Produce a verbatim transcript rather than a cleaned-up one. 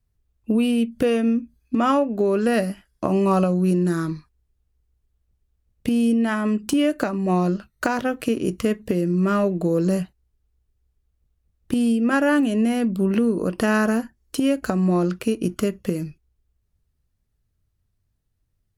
Wi pem ma ogule ongolo wi nam. Pii nam tye ka mol kato ki ite pem ma ogule. Pii ma rangine bulu otara tye ka mol ki ite pem.